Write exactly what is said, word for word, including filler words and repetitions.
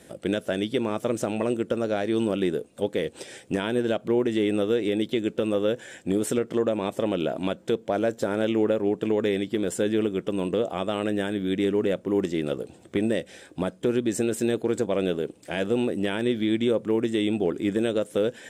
പിന്നെ തനിക്ക് മാത്രം ശമ്പളം കിട്ടുന്ന കാര്യമൊന്നുമല്ല ഇത്. ഓക്കെ, ഞാനിതിൽ അപ്ലോഡ് ചെയ്യുന്നത് എനിക്ക് കിട്ടുന്നത് ന്യൂസ് ലെറ്ററിലൂടെ മാത്രമല്ല, മറ്റ് പല ചാനലിലൂടെ റൂട്ടിലൂടെ എനിക്ക് മെസ്സേജുകൾ കിട്ടുന്നുണ്ട്. അതാണ് ഞാൻ വീഡിയോയിലൂടെ അപ്ലോഡ് ചെയ്യുന്നത്. പിന്നെ മറ്റൊരു ബിസിനസ്സിനെ കുറിച്ച് പറഞ്ഞത്, അതും ഞാൻ ഈ വീഡിയോ അപ്ലോഡ് ചെയ്യുമ്പോൾ ഇതിനകത്ത്